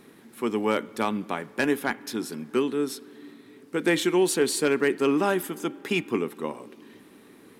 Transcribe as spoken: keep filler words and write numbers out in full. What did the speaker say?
for the work done by benefactors and builders, but they should also celebrate the life of the people of God,